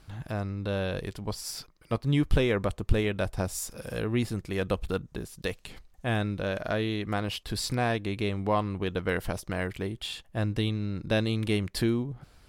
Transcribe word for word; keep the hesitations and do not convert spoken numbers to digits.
and uh, it was not a new player, but a player that has uh, recently adopted this deck. And uh, I managed to snag a game one with a very fast Merit Leech, and then then in game two